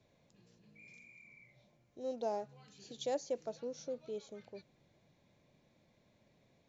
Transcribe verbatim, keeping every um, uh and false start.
ну да сейчас я послушаю песенку